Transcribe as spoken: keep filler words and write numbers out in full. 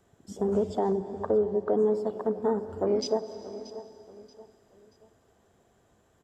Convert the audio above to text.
usanga cyane kuko bivugwa neza ko nta kabuza